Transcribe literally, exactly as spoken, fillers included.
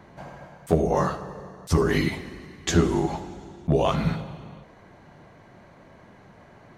Four, three, two, one.